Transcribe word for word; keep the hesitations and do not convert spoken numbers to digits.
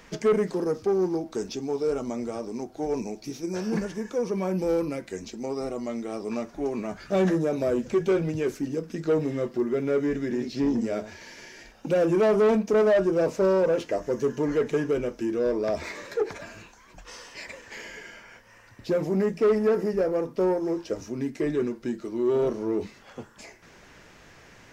Que rico repolo, quen che modera mangado no cono. Dicen as nenas que cousa máis mona, quen che modera mangado na cona. Ai, miña mai, que tal miña filla, picoume unha pulga na birbirixiña. Dalle da dentro, dalle da fora, escápate pulga que iba na pirola. Chanfuniqueilla, filla Bartolo, chanfuniqueilla no pico do horro.